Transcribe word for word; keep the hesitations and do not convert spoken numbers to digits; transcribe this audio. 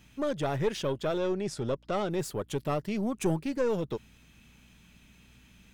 માં જાહેર શૌચાલયોની સુલભતા અને સ્વચ્છતાથી હું ચોંકી ગયો હતો.